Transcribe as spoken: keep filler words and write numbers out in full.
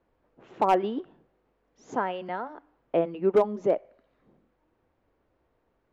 Fali, Saina, and Aurangzeb.